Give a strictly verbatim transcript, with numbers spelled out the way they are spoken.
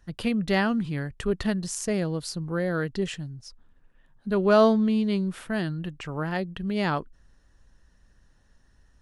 I came down here to attend a sale of some rare editions, and a well-meaning friend dragged me out.